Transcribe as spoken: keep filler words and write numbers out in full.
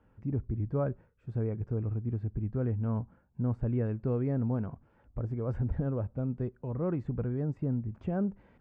retiro espiritual. Yo sabía que esto de los retiros espirituales no, no salía del todo bien. Bueno, parece que vas a tener bastante horror y supervivencia en The Chant.